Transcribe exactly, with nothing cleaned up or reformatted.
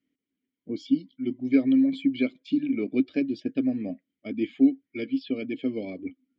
Aussi, le Gouvernement suggère-t-il le retrait de cet amendement ; à défaut, l'avis serait défavorable.